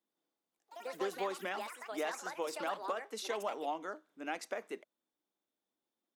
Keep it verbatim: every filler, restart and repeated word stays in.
There's, There's voicemail. voicemail. Yes, his voicemail. Yes, his voicemail. But the show went longer than I expected.